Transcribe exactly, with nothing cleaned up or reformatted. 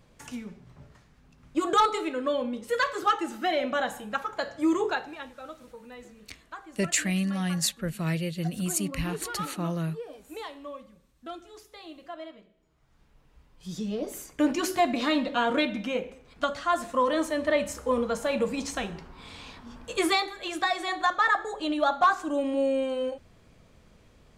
You. You don't even know me. See, that is what is very embarrassing. The fact that you look at me and you cannot recognize me. That is the train lines provided an easy path to follow. Yes. Me, I know you. Don't you stay in the Kaberebe? Yes. Don't you stay behind a red gate that has fluorescent lights on the side of each side? Isn't, is that, isn't the barabu in your bathroom?